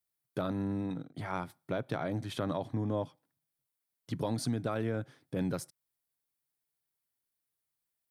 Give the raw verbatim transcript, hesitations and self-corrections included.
dann ja, bleibt ja eigentlich dann auch nur noch die Bronzemedaille, denn das